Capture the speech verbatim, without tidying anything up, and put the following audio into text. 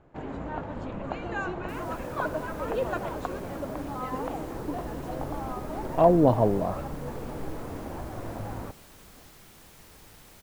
Allah Allah.